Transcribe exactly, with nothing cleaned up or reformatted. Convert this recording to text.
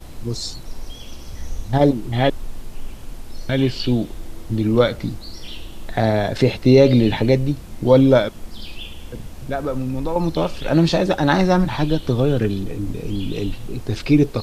بص، هل هل هل السوق دلوقتي آه في احتياج للحاجات دي ولا؟ لا بقى الموضوع متوفر. انا مش عايز، انا عايز اعمل حاجه تغير ال- ال- ال- التفكير